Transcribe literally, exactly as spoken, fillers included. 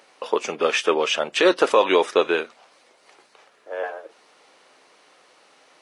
خودشون داشته باشن. چه اتفاقی افتاده؟